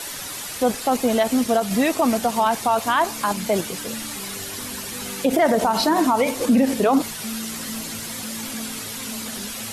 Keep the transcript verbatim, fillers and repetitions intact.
Så sannsynligheten for at du kommer til å ha et fag her er veldig stor. I tredje etasje har vi grupperom.